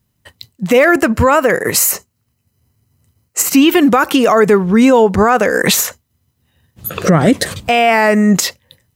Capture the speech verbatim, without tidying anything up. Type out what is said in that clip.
They're the brothers. Steve and Bucky are the real brothers. Right. And